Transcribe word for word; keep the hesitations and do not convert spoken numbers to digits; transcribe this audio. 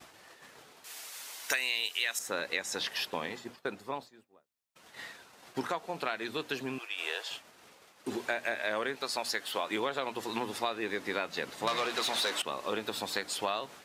têm essa, essas questões e, portanto, vão-se isolando. Porque, ao contrário de outras minorias, a, a, a orientação sexual, e agora já não estou, não estou a falar de identidade de género, estou a falar de orientação sexual. A orientação sexual